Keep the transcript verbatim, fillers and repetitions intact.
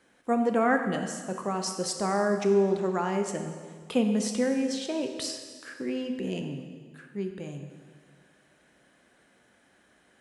From the darkness across the star-jeweled horizon came mysterious shapes, creeping, creeping.